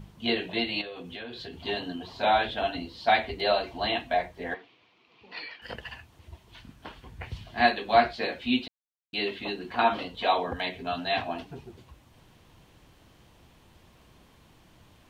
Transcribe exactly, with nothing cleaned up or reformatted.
get a video of Joseph doing the massage on his psychedelic lamp back there. I had to watch that a few times to get a few of the comments y'all were making on that one.